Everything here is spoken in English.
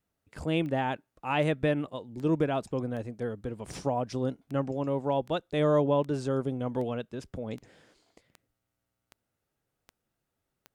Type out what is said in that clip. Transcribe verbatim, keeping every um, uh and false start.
claim that. I have been a little bit outspoken that I think they're a bit of a fraudulent number one overall, but they are a well-deserving number one at this point.